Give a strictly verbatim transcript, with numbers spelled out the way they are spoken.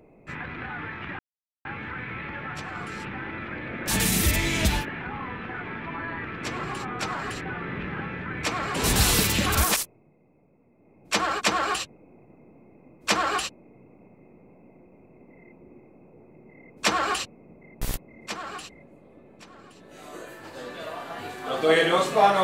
No to je dost, pánové.